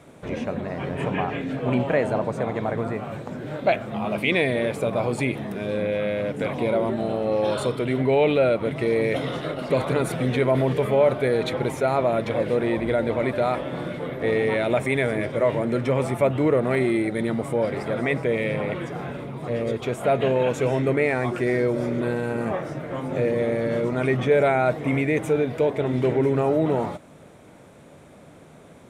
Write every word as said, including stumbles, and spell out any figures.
Social media, insomma, un'impresa la possiamo chiamare così? Beh, alla fine è stata così, eh, perché eravamo sotto di un gol, perché Tottenham spingeva molto forte, ci pressava, giocatori di grande qualità, e alla fine però quando il gioco si fa duro noi veniamo fuori. Chiaramente eh, c'è stato secondo me anche un, eh, una leggera timidezza del Tottenham dopo l'uno a uno.